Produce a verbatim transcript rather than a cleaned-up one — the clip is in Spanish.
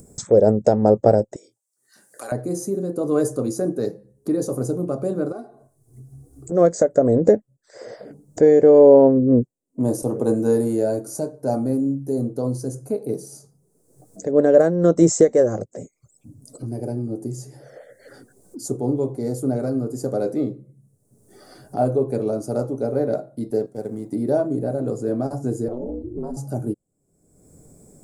fueran tan mal para ti. ¿Para qué sirve todo esto, Vicente? ¿Quieres ofrecerme un papel, verdad? No exactamente, pero... Me sorprendería exactamente entonces qué es. Tengo una gran noticia que darte. Una gran noticia. Supongo que es una gran noticia para ti. Algo que relanzará tu carrera y te permitirá mirar a los demás desde aún más arriba.